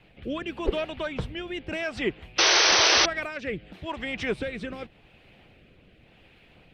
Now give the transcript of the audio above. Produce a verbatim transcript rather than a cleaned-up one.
O único dono dois mil e treze. Para a sua garagem por vinte e seis e nove.